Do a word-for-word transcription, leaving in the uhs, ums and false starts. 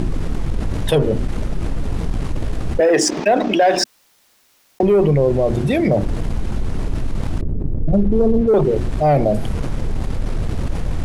Tabii. Ya eskiden ilaç oluyordu normalde değil mi? Kullanılıyordu. Aynen.